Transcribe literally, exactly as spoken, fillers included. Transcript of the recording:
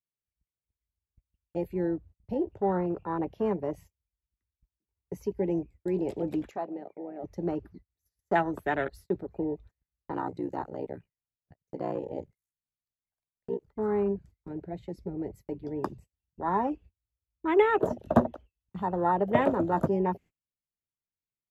If you're paint pouring on a canvas, the secret ingredient would be treadmill oil to make cells that are super cool, and I'll do that later. But today it's paint pouring on Precious Moments figurines. Why? Why not? I have a lot of them. I'm lucky enough